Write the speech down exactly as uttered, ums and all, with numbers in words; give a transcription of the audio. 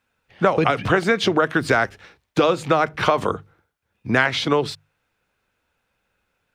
No, but, uh, Presidential Records Act does not cover national